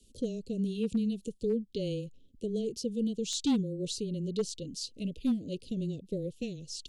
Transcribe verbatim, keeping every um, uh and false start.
o'clock on the evening of the third day, the lights of another steamer were seen in the distance, and apparently coming up very fast.